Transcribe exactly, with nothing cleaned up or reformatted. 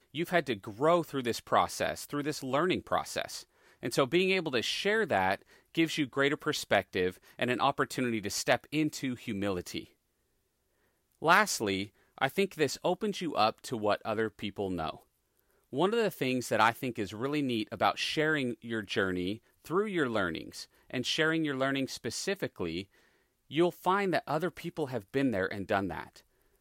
You've had to grow through this process, through this learning process. And so being able to share that gives you greater perspective and an opportunity to step into humility. Lastly, I think this opens you up to what other people know. One of the things that I think is really neat about sharing your journey through your learnings and sharing your learning specifically, you'll find that other people have been there and done that.